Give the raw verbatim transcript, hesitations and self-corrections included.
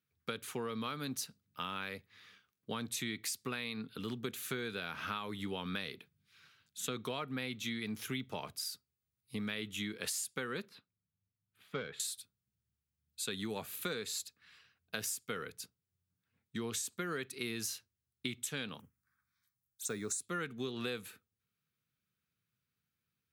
But for a moment, I want to explain a little bit further how you are made. So God made you in three parts. He made you a spirit first. So you are first a spirit. Your spirit is eternal. So your spirit will live